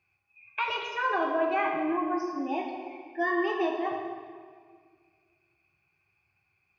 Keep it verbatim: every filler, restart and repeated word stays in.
Alexandre envoya une nombreuses lettres comme médiateur